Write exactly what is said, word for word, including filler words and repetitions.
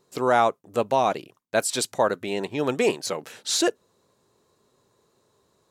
throughout the body. That's just part of being a human being. So sit.